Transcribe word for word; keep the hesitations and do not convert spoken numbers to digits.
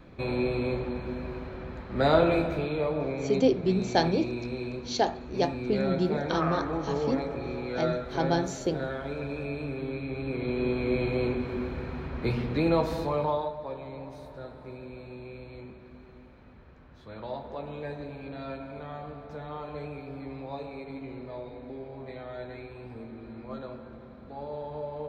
Siddiq bin Sanif, Shak Yaqin bin Ahmad Hafid, and Haman Singh. اهدنا الصراط المستقيم صراط الذين أنعمت عليهم غير المغضوب عليهم ولا الضالين.